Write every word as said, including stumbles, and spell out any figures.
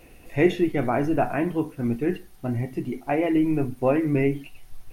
fälschlicherweise der Eindruck vermittelt, man hätte die eierlegende Wollmilchsau